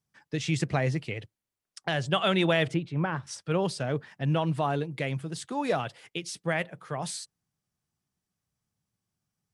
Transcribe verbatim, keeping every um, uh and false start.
that she used to play as a kid as not only a way of teaching maths, but also a non-violent game for the schoolyard. It spread across